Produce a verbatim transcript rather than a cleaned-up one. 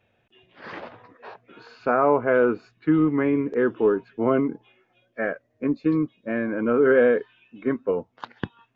Sao has two main airports, one at Incheon and another at Gimpo.